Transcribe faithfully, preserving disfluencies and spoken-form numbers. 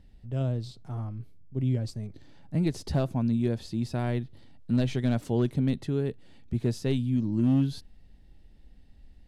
does. Um, what do you guys think? I think it's tough on the U F C side unless you're going to fully commit to it, because say you lose